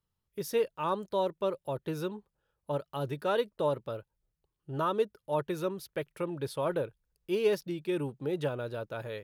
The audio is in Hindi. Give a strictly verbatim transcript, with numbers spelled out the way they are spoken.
इसे आम तौर पर ऑटिज़्म और आधिकारिक तौर पर नामित ऑटिज़्म स्पेक्ट्रम डिसऑर्डर, एएसडी के रूप में जाना जाता है।